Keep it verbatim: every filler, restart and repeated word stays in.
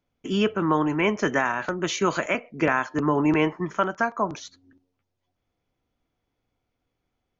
De iepen Monumintedagen besjogge ek graach de monuminten fan 'e takomst.